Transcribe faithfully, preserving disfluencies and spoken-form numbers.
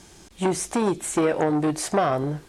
Justitieombudsman.